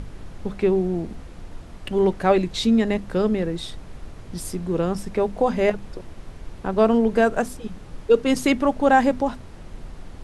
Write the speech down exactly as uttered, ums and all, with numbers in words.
porque o, o local ele tinha, né, câmeras de segurança, que é o correto. Agora, um lugar assim, eu pensei em procurar reportagem.